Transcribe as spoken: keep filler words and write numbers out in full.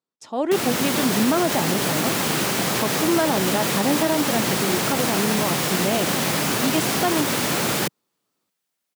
저를 보기에 좀 민망하지 않을까요? 저뿐만 아니라 다른 사람들한테도 욕하고 다니는 것 같은데 이게 습관이